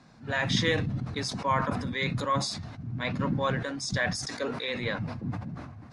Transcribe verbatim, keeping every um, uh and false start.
Blackshear is part of the Waycross Micropolitan Statistical Area.